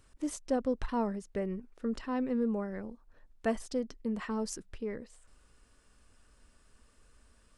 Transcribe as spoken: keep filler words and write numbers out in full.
This double power has been, from time immemorial, vested in the House of Peers.